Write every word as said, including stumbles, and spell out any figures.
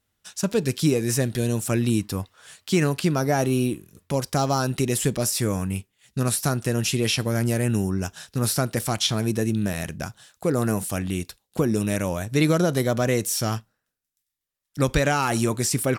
Sapete chi ad esempio è un fallito? Chi, non, chi magari porta avanti le sue passioni, nonostante non ci riesce a guadagnare nulla, nonostante faccia una vita di merda. Quello non è un fallito, quello è un eroe. Vi ricordate Caparezza? L'operaio che si fa il